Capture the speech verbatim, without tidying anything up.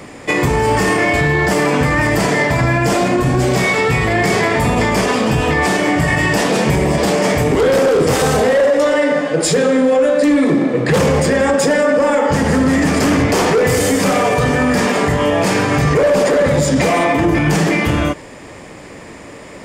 Tell me what to do. Go downtown, buy Bakery. Crazy about Bakery. Oh, crazy about Bakery.